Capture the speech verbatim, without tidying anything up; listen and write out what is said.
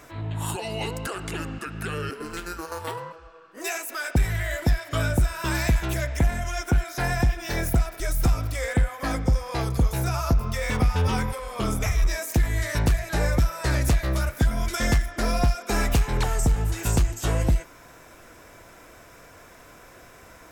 Холод как лето Каира. Не смотри мне в глаза, я как грей в отражении. Стопки, стопки, рюмок буду, стопки помогу. Иди скрит, переливай тех парфюмных ноток. Глаза вы все чили.